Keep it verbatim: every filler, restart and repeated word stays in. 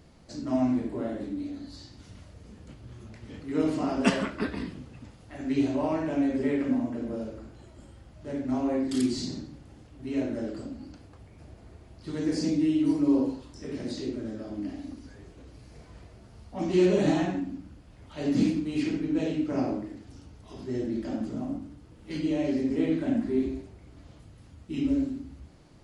non-required Indians. Your father, and we have all done a great amount of work, that now at least we are welcome. Jogwinder Singh ji, you know it has taken a long time. On the other hand, I think we should be very proud of where we come from. India is a great country, even